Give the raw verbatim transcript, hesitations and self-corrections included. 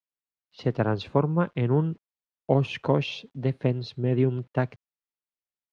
Se transforma en un Oshkosh Defense Medium Tank.